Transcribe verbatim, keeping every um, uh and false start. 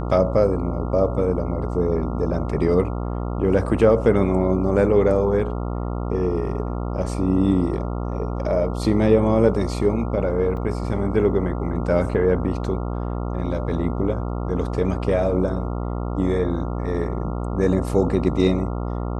Papa, del nuevo Papa, de la muerte del, del anterior. Yo la he escuchado, pero no, no la he logrado ver. Eh, así, eh, ah, sí me ha llamado la atención para ver precisamente lo que me comentabas que habías visto en la película, de los temas que hablan y del, eh, del enfoque que tiene.